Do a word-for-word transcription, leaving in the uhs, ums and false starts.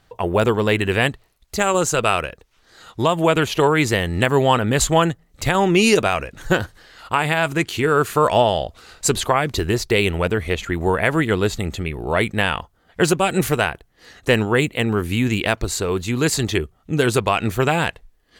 A weather-related event? Tell us about it. Love weather stories and never want to miss one? Tell me about it. I have the cure for all. Subscribe to This Day in Weather History wherever you're listening to me right now. There's a button for that. Then rate and review the episodes you listen to. There's a button for that.